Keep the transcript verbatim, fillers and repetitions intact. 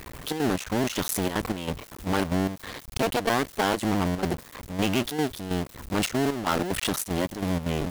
کی مشہور شخصیات میں مرحوم ٹھیکیدار تاج محمد نگکی کی مشہور و معروف شخصیت رہی ہے۔